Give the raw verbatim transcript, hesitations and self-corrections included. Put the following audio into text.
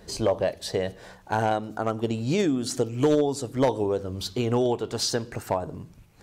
It's log x here, um, and I'm going to use the laws of logarithms in order to simplify them.